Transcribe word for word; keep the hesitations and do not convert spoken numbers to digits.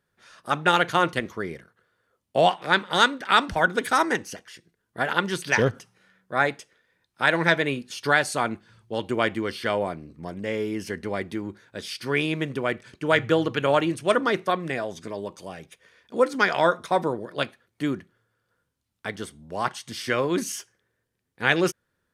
I'm not a content creator. Oh, I'm I'm I'm part of the comment section, right? I'm just that, sure. right? I don't have any stress on, well, do I do a show on Mondays or do I do a stream and do I do I build up an audience? What are my thumbnails going to look like? What is my art cover work? Like, dude, I just watch the shows and I listen.